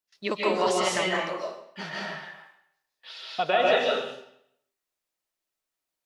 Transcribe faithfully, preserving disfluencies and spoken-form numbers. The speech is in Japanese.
欲を忘れないこと。まあ大事です。